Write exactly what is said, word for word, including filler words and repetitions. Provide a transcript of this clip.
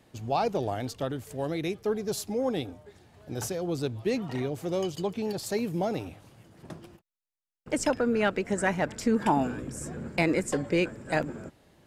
Why the line started forming at eight thirty this morning, and the sale was a big deal for those looking to save money. It's helping me out because I have two homes, and it's a big uh,